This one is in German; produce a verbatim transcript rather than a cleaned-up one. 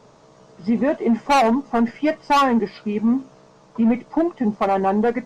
Sie wird in Form von vier Zahlen geschrieben, die mit Punkten voneinander getrennt